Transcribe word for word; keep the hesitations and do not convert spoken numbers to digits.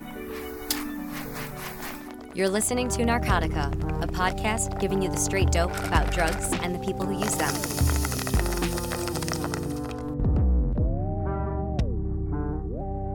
You're listening to Narcotica, a podcast giving you the straight dope about drugs and the people who use them.